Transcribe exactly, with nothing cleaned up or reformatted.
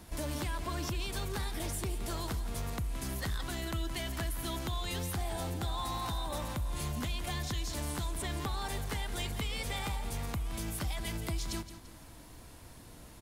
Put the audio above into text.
То я поїду на край світу, заберу тебе з собою все одно. Не кажи, що сонце, море, теплий вітер, це не те, що